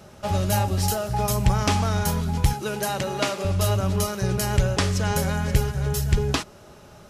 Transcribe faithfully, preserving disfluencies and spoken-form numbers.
That was stuck on my mind. Learned how to love her, but I'm running out of time.